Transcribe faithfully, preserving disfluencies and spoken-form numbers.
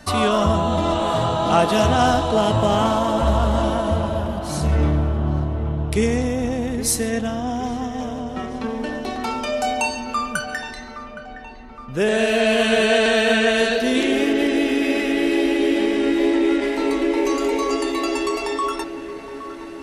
hallará la paz. ¿Qué será de ti?